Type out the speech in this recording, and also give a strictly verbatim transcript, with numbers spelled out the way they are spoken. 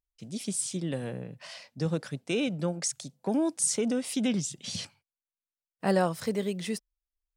C'est difficile euh, de recruter, donc ce qui compte, c'est de fidéliser. Alors, Frédéric, juste